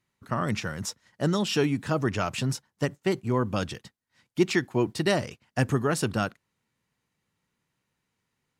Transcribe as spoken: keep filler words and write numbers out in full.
car insurance, and they'll show you coverage options that fit your budget. Get your quote today at Progressive dot com.